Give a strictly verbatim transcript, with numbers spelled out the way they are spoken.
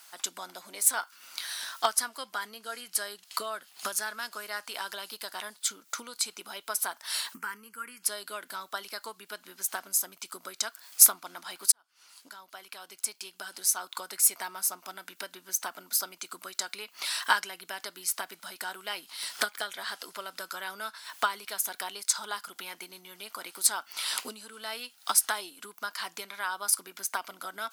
बाटो बन्द हुनेछ। अछामको बान्नीगढी जयगढ बजारमा गैराती आगलागीका कारण ठूलो क्षति भए पश्चात बान्नीगढी जयगढ गाउँपालिकाको विपद व्यवस्थापन समितिको बैठक सम्पन्न भएको छ। गाउँपालिका अध्यक्ष टेक बहादुर साउदको अध्यक्षतामा सम्पन्न विपद व्यवस्थापन समितिको बैठकले आगलागीबाट विस्थापित भएकाहरूलाई तत्काल राहत उपलब्ध गराउन पालिका सरकारले छ लाख रुपियाँ दिने निर्णय गरेको छ। उनीहरूलाई अस्थायी रूपमा खाद्यान्न र आवासको व्यवस्थापन गर्न